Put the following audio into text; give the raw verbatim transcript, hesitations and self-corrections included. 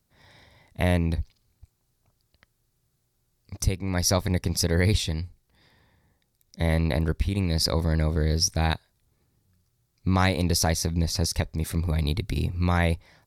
And taking myself into consideration and, and repeating this over and over is that my indecisiveness has kept me from who I need to be. My